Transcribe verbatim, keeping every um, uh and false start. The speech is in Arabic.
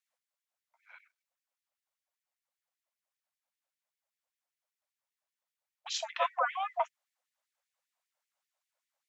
مش مكان معين بس.